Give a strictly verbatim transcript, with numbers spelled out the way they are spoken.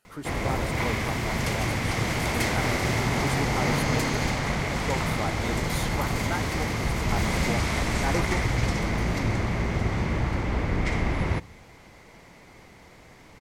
Crystal Palace World Cup match Crystal Palace made the dogfight, they were scrapping. That is what Crystal Palace want. That is what